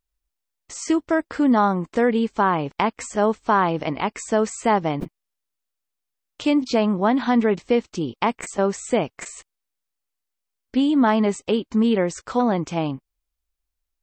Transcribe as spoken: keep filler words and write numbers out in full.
Super Kunong thirty-five X zero five and X zero seven, Kinjang one fifty X zero six, B minus eight meters Kolintang,